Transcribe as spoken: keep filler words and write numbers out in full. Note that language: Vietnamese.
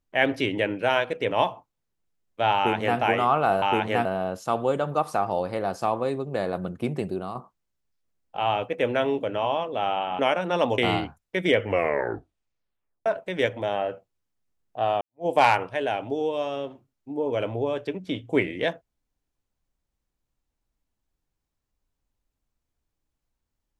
em chỉ nhận ra cái tiềm nó. Và Tiềm hiện năng của tại nó là à, tiềm hiện năng là so với đóng góp xã hội hay là so với vấn đề là mình kiếm tiền từ nó? à, cái tiềm năng của nó là nói đó, nó là một cái, À, cái việc mà cái việc mà à, mua vàng hay là mua mua gọi là mua chứng chỉ quỹ á.